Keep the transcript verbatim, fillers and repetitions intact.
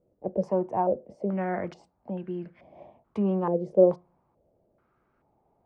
episodes out sooner, or just maybe doing uh, just little